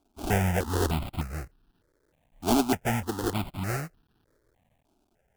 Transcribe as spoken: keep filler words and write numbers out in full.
from what matters to you. What are the things that matters to me?